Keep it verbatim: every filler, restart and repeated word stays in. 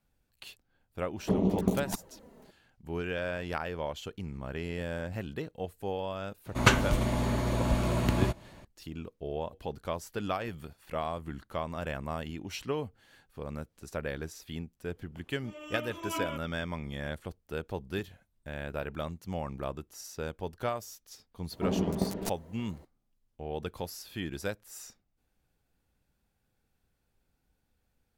fra Oslo Podfest, hvor jeg var så innmari heldig å få førtifem minutter til å podcaste live fra Vulkan Arena i Oslo foran et særdeles fint publikum. Jeg delte scene med mange flotte podder, deriblant Morgenbladets podcast, Konspirasjonspodden og The Kåss Furuseths.